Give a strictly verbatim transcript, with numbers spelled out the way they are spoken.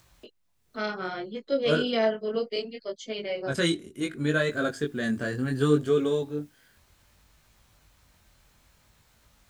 हाँ हाँ, ये तो है और ही यार, वो लोग देंगे तो अच्छा ही रहेगा। अच्छा, ये- एक मेरा एक अलग से प्लान था इसमें, जो जो लोग